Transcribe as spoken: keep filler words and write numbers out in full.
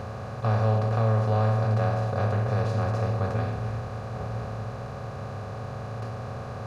I hold the power of life and death every person I take with me.